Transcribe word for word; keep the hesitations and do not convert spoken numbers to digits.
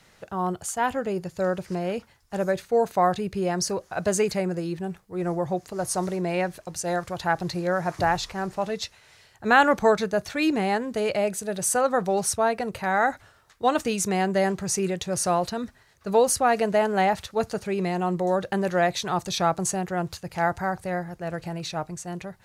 on Saturday the third of May at about four forty p m, so a busy time of the evening. You know, we're hopeful that somebody may have observed what happened here or have dash cam footage. A man reported that three men, they exited a silver Volkswagen car. One of these men then proceeded to assault him. The Volkswagen then left with the three men on board in the direction of the shopping centre and to the car park there at Letterkenny Shopping Centre.